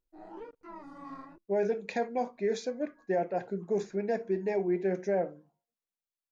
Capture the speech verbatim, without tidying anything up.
Roedd yn cefnogi'r sefydliad ac yn gwrthwynebu newid y drefn.